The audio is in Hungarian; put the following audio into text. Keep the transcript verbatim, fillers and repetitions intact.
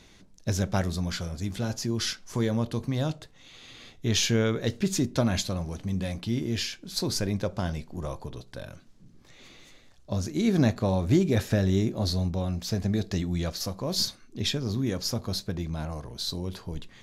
ezzel párhuzamosan az inflációs folyamatok miatt, és egy picit tanástalan volt mindenki, és szó szerint a pánik uralkodott el. Az évnek a vége felé azonban szerintem jött egy újabb szakasz, és ez az újabb szakasz pedig már arról szólt, hogy